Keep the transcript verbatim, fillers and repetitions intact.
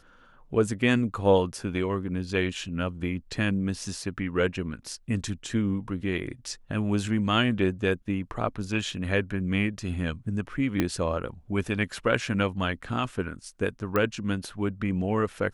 was again called to the organization of the ten Mississippi regiments into two brigades, and was reminded that the proposition had been made to him in the previous autumn, with an expression of my confidence that the regiments would be more effectively